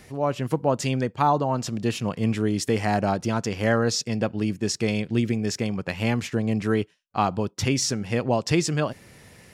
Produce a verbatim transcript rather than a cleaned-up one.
The Washington football team, they piled on some additional injuries. They had uh, Deontay Harris end up leave this game, leaving this game with a hamstring injury. Uh, both Taysom Hill, well, Taysom Hill